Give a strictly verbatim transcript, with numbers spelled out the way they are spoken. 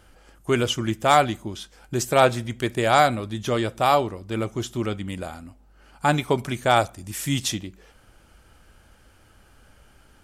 quella sull'Italicus, le stragi di Peteano, di Gioia Tauro, della questura di Milano. Anni complicati, difficili,